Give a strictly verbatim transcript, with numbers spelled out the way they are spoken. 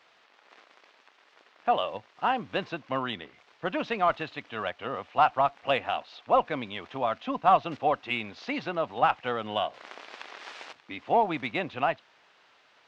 Hello, I'm Vincent Marini, producing artistic director of Flat Rock Playhouse, welcoming you to our two thousand fourteen Season of Laughter and Love. Before we begin tonight's...